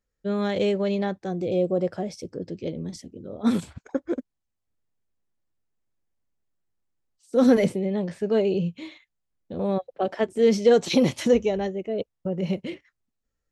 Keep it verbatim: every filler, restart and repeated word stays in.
自分は英語になったんで、英語で返してくるときありましたけど。そうですね、なんかすごい、もう爆発状態になったときはなぜか英語で